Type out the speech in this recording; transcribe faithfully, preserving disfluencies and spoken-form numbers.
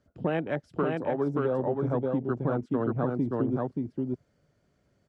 Plant experts, plant always experts, available always to help keep your plants growing healthy, growing healthy through the